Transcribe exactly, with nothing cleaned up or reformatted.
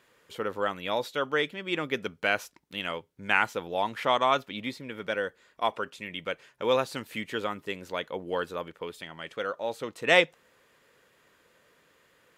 sort of around the All-Star break. Maybe you don't get the best, you know, massive long shot odds, but you do seem to have a better opportunity. But I will have some futures on things like awards that I'll be posting on my Twitter also today.